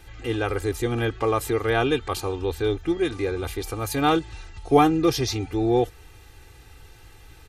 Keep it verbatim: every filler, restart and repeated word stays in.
en la recepción en el Palacio Real el pasado doce de octubre, el día de la fiesta nacional, cuando se situó